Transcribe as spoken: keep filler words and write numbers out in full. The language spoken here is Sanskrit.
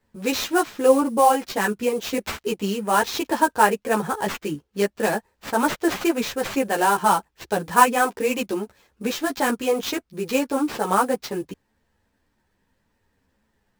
विश्व फ्लोरबॉल चैंपियनशिप्स इति वार्षिकः कार्यक्रमः अस्ति यत्र समस्तस्य विश्वस्य दलाः स्पर्धायां क्रीडितुं विश्व चैंपियनशिप विजेतुं समागच्छन्ति।